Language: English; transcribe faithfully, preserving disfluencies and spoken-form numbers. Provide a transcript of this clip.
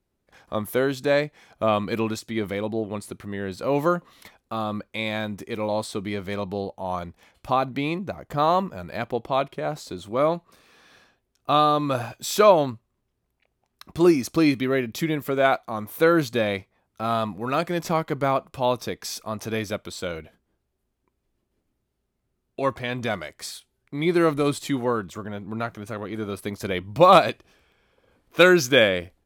on Thursday. Um, it'll just be available once the premiere is over. Um, and it'll also be available on podbean dot com and Apple Podcasts as well. Um, so please, please be ready to tune in for that on Thursday. Um, we're not going to talk about politics on today's episode or pandemics. Neither of those two words. We're gonna we're not going to talk about either of those things today. But Thursday,